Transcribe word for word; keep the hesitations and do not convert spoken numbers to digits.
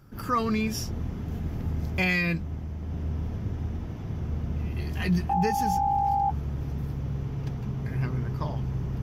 cronies, and I, this is... I'm having a call.